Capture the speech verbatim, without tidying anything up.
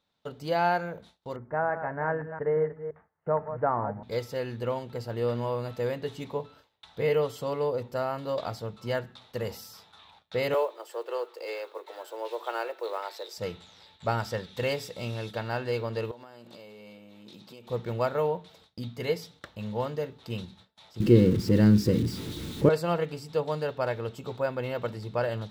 Sortear por cada canal tres Shockdown. Es el dron que salió de nuevo en este evento, chicos, pero solo está dando a sortear tres. Pero nosotros, eh, por como somos dos canales, pues van a ser seis. Van a ser tres en el canal de Gonder Goman eh, y King Scorpion War Robo y tres en Gonder King. Así que serán seis. ¿Cuáles son los requisitos, Gonder, para que los chicos puedan venir a participar en nuestro